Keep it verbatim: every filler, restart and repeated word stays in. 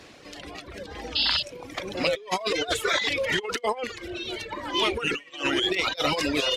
I'm gonna do a Honda with. You gonna do a Honda? What, what you doing with? They got a Honda with.